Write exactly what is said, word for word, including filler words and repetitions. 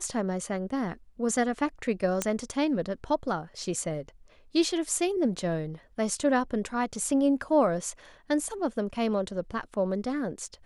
last time I sang that was at a Factory Girls entertainment at Poplar, she said. You should have seen them, Joan. They stood up and tried to sing in chorus, and some of them came onto the platform and danced.